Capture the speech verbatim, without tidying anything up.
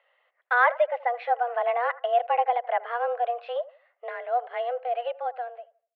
ఆర్థిక సంక్షోభం వలన ఏర్పడగల ప్రభావం గురించి నాలో భయం పెరిగిపోతోంది.